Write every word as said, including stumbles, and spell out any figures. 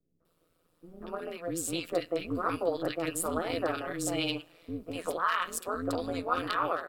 And when they received it, they grumbled against the landowner, saying, "These last worked only one hour,